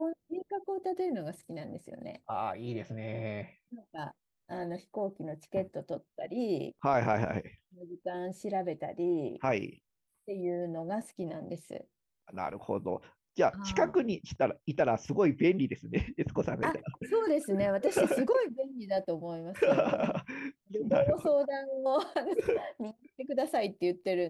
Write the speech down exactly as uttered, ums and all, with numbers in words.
計画を立てるのが好きなんですよね。ああ、いいですね。なんか、あの飛行機のチケット取ったり、はいはいはい。時間調べたりっはい。ていうのが好きなんです。なるほど。じゃあ、近くはい。にしたら、いたらすごい便利ですね。悦子さんがいたあ、そうですね。私、すごい便利だと思います。あの、ら。旅行なるほど。の相談をあの見に行ってくださいって言ってる